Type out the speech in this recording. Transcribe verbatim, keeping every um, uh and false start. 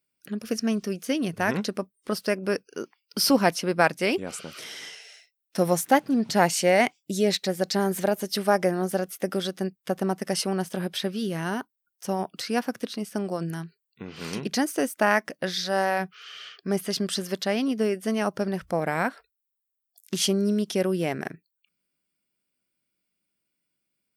no powiedzmy intuicyjnie, tak? Mhm. Czy po prostu jakby słuchać siebie bardziej. Jasne. To w ostatnim czasie jeszcze zaczęłam zwracać uwagę, no z racji tego, że ten, ta tematyka się u nas trochę przewija, to czy ja faktycznie jestem głodna. Mhm. I często jest tak, że my jesteśmy przyzwyczajeni do jedzenia o pewnych porach i się nimi kierujemy.